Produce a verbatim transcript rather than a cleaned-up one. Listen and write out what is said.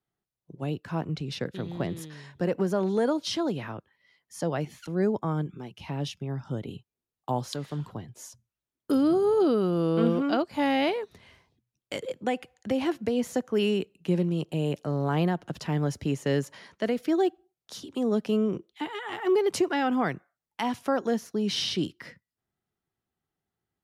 white cotton t-shirt from mm. Quince, but it was a little chilly out. So I threw on my cashmere hoodie, also from Quince. Ooh, mm-hmm. okay. It, like they have basically given me a lineup of timeless pieces that I feel like keep me looking, I, I'm going to toot my own horn, effortlessly chic.